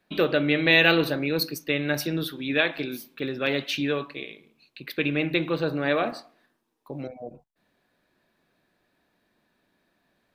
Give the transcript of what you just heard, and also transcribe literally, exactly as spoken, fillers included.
También ver a los amigos que estén haciendo su vida, que, que les vaya chido, que, que experimenten cosas nuevas, como